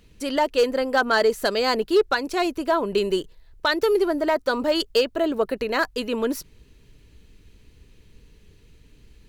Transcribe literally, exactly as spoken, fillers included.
జిల్లా కేంద్రంగా మారే సమయానికి పంచాయతీగా ఉండింది. పంతొమ్మిది వందల తొంభై ఏప్రిల్ ఒకటిన ఇది మున్సి